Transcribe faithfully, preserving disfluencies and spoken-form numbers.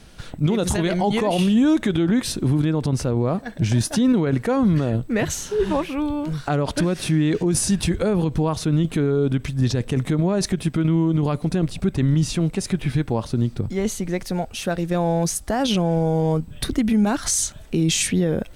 Nous, on a trouvé encore mieux que Deluxe. Vous venez d'entendre sa voix. Justine, welcome. Merci, bonjour. Alors toi, tu es aussi, tu œuvres pour Arsenic euh, depuis déjà quelques mois. Est-ce que tu peux nous, nous raconter un petit peu tes missions ? Qu'est-ce que tu fais pour Arsenic, toi ? Yes, exactement. Je suis arrivée en stage en tout début mars et je suis euh,